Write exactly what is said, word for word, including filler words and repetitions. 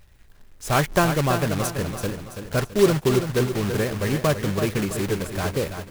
சாஷ்டாங்கமாக நமஸ்கரித்தல், கற்பூரம் கொளுத்துதல் போன்ற வழிபாட்டு முறைகளை செய்ததற்காக